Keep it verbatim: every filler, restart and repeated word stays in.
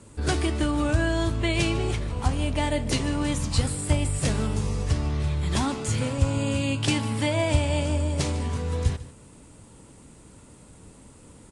Look at the world, baby. All you gotta do is just say so, and I'll take you there.